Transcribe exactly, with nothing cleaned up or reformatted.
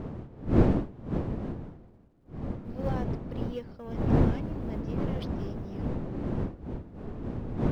Влад приехала Миланин на день рождения.